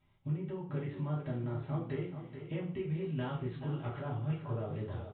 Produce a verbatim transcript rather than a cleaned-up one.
ᱩᱱᱤ ᱫᱚ ᱠᱟᱨᱤᱥᱢᱟ ᱛᱟᱱᱱᱟ ᱥᱟᱶᱛᱮ ᱮᱢ ᱴᱤ ᱵᱷᱤ ᱞᱟᱵᱷ ᱥᱠᱩᱞ ᱟᱠᱷᱲᱟ ᱦᱚᱸᱭ ᱠᱚᱨᱟᱣ ᱞᱮᱫᱟ᱾